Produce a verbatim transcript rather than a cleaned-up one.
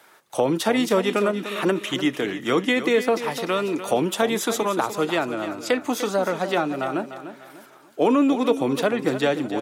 검찰이 저지르는 많은 비리들, 여기에 대해서 사실은 검찰이 스스로 나서지 않는 한은, 셀프 수사를 하지 않는 한은 어느 누구도 검찰을 견제하지 못